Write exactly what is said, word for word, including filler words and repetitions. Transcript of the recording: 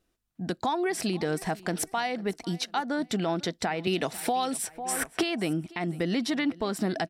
The Congress leaders have conspired with each other to launch a tirade of false, scathing, and belligerent personal attacks